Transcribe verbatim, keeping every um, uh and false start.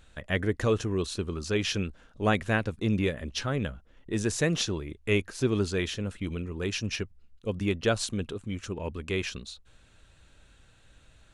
Agricultural civilization, like that of India and China, is essentially a civilization of human relationship, of the adjustment of mutual obligations.